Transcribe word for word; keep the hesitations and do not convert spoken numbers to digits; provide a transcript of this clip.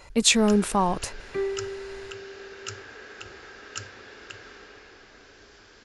It's your own fault.